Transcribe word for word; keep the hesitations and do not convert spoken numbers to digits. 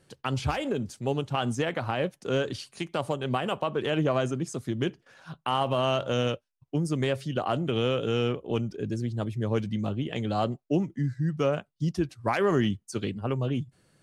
anscheinend momentan sehr gehypt. Äh, ich kriege davon in meiner Bubble ehrlicherweise nicht so viel mit, aber äh, umso mehr viele andere. Äh, und deswegen habe ich mir heute die Marie eingeladen, um über Heated Rivalry zu reden. Hallo Marie.